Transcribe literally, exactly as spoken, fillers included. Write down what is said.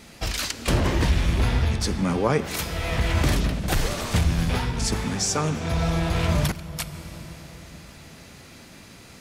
You took my wife. You took my son.